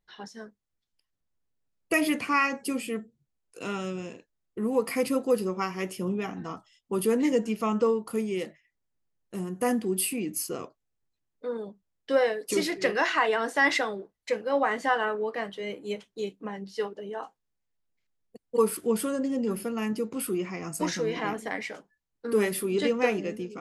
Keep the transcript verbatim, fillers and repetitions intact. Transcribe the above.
好像。但是它就是，呃，如果开车过去的话，还挺远的。我觉得那个地方都可以，嗯、呃，单独去一次。嗯，对，就是、其实整个海洋三省，整个玩下来，我感觉也也蛮久的要。我我说的那个纽芬兰就不属于海洋三省，不属于海洋三省，对，嗯、属于另外一个地方。